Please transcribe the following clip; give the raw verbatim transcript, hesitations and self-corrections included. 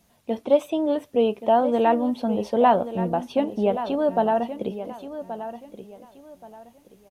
Los tres singles proyectados del álbum son Desolado, Invasión y Archivo de Palabras Tristes.